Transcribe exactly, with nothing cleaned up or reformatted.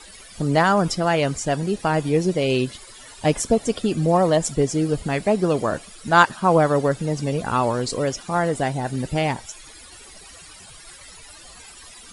From now until I am seventy-five years of age, I expect to keep more or less busy with my regular work, not, however, working as many hours or as hard as I have in the past.